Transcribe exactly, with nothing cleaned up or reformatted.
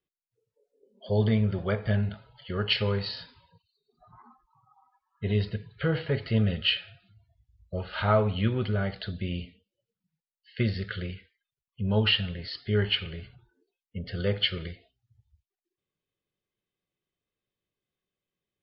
holding the weapon of your choice. It is the perfect image of how you would like to be physically, emotionally, spiritually, intellectually.